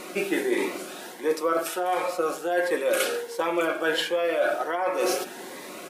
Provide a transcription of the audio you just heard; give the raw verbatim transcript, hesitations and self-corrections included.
Для Творца, Создателя, самая большая радость